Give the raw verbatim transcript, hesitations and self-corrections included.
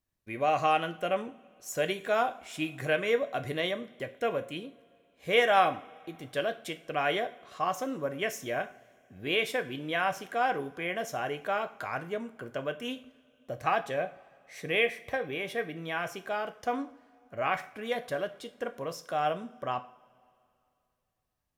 विवाहानन्तरं सरिका शीघ्रमेव अभिनयं त्यक्तवती, हे राम् इति चलच्चित्राय हासन्वर्यस्य वेषविन्यासिकारूपेण सारिका कार्यं कृतवती तथा च श्रेष्ठवेषविन्यासिकार्थं राष्ट्रियचलच्चित्रपुरस्कारं प्राप्तवती।